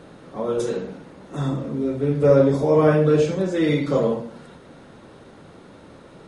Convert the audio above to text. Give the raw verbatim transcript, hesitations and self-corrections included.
אבל ולכאורה אין בה שום איזה עיקרון.